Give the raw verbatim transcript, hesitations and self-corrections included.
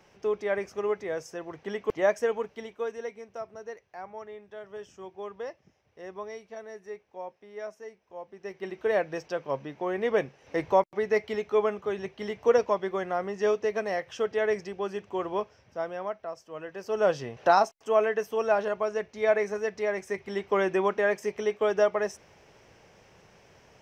তো টিআরএক্স করবো, টিআরএক্সের উপর ক্লিক করে টিআরএক্সের উপর ক্লিক করে দিলে কিন্তু আপনাদের এমন ইন্টারফেস শো করবে এবং এইখানে যে কপি আছে এই কপিতে ক্লিক করে অ্যাড্রেসটা কপি করে নেবেন। এই কপিতে ক্লিক করবেন, ক্লিক করে কপি করে না। আমি যেহেতু এখানে একশো টিআরএক্স ডিপোজিট করব, তো আমি আমার ট্রাস্ট ওয়ালেটে চলে আসি। ট্রাস্ট ওয়ালেটে চলে আসার পর যে টিআরএক্স আছে টিআরএক্সে ক্লিক করে দেবো। টিআরএক্সে ক্লিক করে দেওয়ার পরে